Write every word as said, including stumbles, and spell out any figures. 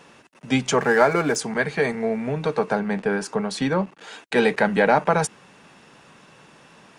Dicho regalo le sumerge en un mundo totalmente desconocido que le cambiará para siempre.